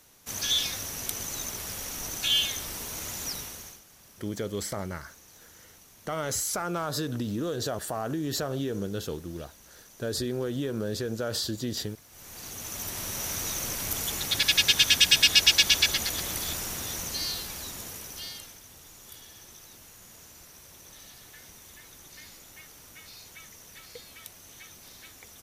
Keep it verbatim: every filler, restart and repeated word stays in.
都叫做萨那。当然，萨那是理论上、法律上也门的首都啦，但是因为也门现在实际情